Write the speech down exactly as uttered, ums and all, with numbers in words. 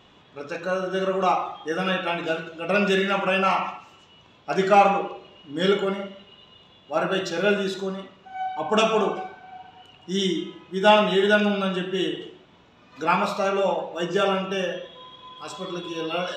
ప్రతి ఒక్కరి దగ్గర కూడా ఏదైనా ఇట్లాంటి ఘటన జరిగినప్పుడైనా అధికారులు మేలుకొని వారిపై చర్యలు తీసుకొని అప్పుడప్పుడు ఈ విధానం ఏ విధంగా ఉందని చెప్పి గ్రామ స్థాయిలో వైద్యాలంటే హాస్పిటల్కి వెళ్ళాలి.